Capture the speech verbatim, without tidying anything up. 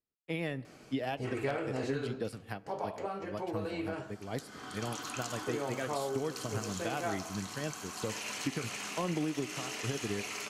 And you add to the fact that energy doesn't have like electrons don't have a big lifespan. They don't. It's not like they, they got to be stored somehow in batteries and then transferred. So it becomes unbelievably cost prohibitive.